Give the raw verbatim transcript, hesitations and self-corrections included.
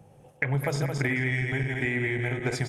Es muy fácil pedir primero de cien